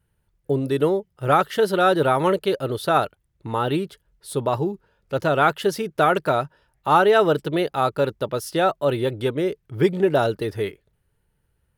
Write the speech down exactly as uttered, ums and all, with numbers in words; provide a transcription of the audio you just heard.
उन दिनों, राक्षसराज रावण के अनुसार, मारीच, सुबाहु, तथा राक्षसी ताड़का, आर्यावर्त में आकर तपस्या और यज्ञ में, विघ्न डालते थे